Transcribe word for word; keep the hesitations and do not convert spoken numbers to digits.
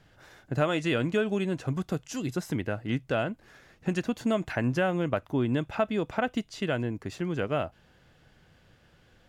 다만 이제 연결고리는 전부터 쭉 있었습니다. 일단 현재 토트넘 단장을 맡고 있는 파비오 파라티치라는 그 실무자가